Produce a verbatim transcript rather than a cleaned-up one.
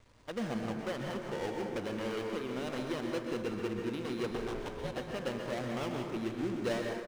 adaha noqdeen halka ugu badan ee ay ka imaanayaan dadka dardargelinaya munaafaqada ka dhanka ah maamulka yahuudda